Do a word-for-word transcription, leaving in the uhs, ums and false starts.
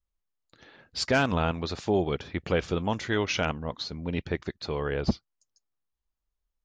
Scanlan was a forward who played for the Montreal Shamrocks and Winnipeg Victorias.